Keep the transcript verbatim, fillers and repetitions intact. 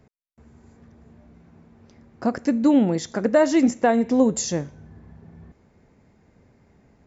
как ты думаешь когда жизнь станет лучше